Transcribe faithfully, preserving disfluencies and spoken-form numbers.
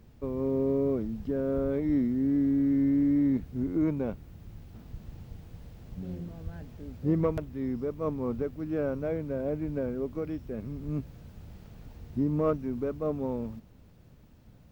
Ôi trời ơi. Ni mama tu beba mo da kuja na na ari na okori ta. Ni mo tu beba mo